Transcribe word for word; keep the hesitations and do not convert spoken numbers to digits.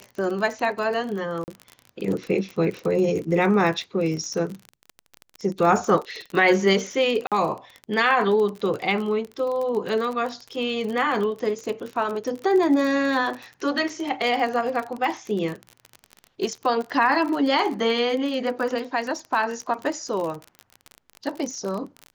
Não vai ser agora, não. Eu foi, foi, foi dramático isso. Situação. Mas esse, ó, Naruto é muito. Eu não gosto que Naruto ele sempre fala muito tananã, tudo ele se é, resolve com a conversinha. Espancar a mulher dele e depois ele faz as pazes com a pessoa. Já pensou?